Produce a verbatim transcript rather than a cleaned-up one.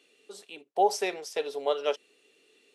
E por sermos seres humanos, nós